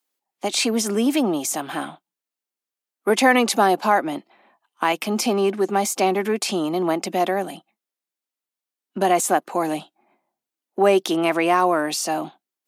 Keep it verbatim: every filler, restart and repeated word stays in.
that she was leaving me somehow. Returning to my apartment, I continued with my standard routine and went to bed early. But I slept poorly, waking every hour or so,